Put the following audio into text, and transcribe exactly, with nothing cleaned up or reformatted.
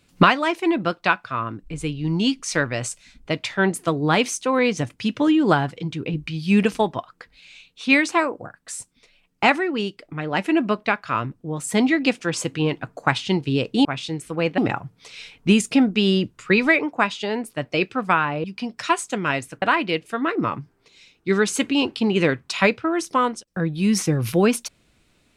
My Life in a Book dot com is a unique service that turns the life stories of people you love into a beautiful book. Here's how it works. Every week, My Life in a Book dot com will send your gift recipient a question via email. Questions the way they mail. These can be pre-written questions that they provide. You can customize that I did for my mom. Your recipient can either type her response or use their voice.